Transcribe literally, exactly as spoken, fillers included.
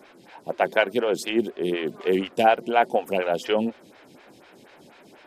Atacar, quiero decir, eh, evitar la conflagración